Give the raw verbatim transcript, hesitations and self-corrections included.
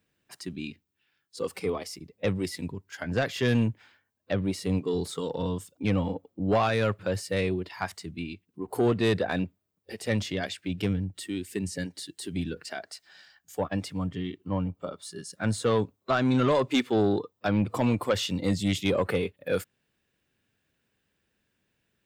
have to be sort of K Y C'd. Every single transaction, every single sort of, you know, wire per se would have to be recorded and potentially actually be given to FinCEN to, to be looked at for anti-money laundering purposes. And so, I mean, a lot of people, I mean, the common question is usually, okay, if